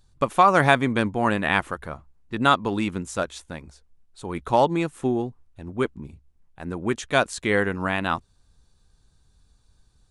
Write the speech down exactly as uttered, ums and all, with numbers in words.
But father, having been born in Africa, did not believe in such things. So he called me a fool and whipped me, and the witch got scared and ran out.